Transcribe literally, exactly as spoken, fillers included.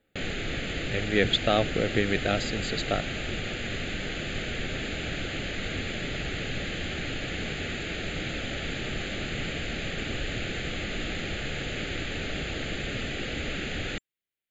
And we have staff who have been with us since the start.